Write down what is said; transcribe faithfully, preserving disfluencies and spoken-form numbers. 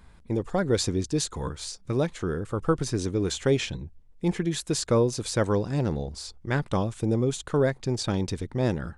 In the progress of his discourse, the lecturer, for purposes of illustration, introduced the skulls of several animals, mapped off in the most correct and scientific manner.